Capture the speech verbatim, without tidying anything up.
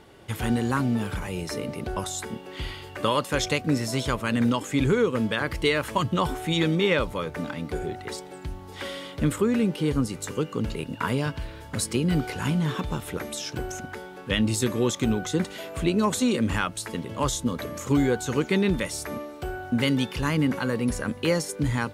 Auf eine lange Reise in den Osten. Dort verstecken sie sich auf einem noch viel höheren Berg, der von noch viel mehr Wolken eingehüllt ist. Im Frühling kehren sie zurück und legen Eier, aus denen kleine Happerflaps schlüpfen. Wenn diese groß genug sind, fliegen auch sie im Herbst in den Osten und im Frühjahr zurück in den Westen. Wenn die Kleinen allerdings am ersten Herbst